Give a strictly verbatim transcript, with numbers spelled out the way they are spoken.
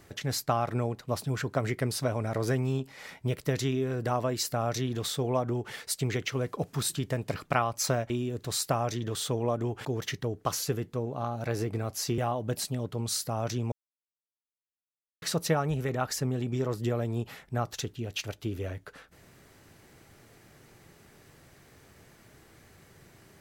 začne stárnout vlastně už okamžikem svého narození. Někteří dávají stáří do souladu s tím, že člověk opustí ten trh práce, i to stáří do souladu s určitou pasivitou a rezignací. Já obecně o tom stáří v sociálních vědách se mi líbí rozdělení na třetí a čtvrtý věk.